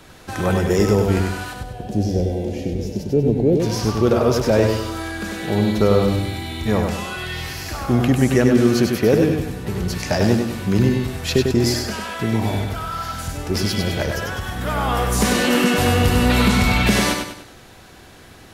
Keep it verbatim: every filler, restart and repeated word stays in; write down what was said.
War nicht weh da, wie das ist einfach schön. Das tut mir gut, das ist ein guter Ausgleich. Und ähm, ja, ich umgebe mich gerne mit unseren Pferden, mit unseren kleinen Mini-Shetties, die wir haben. Das ist meine Freizeit.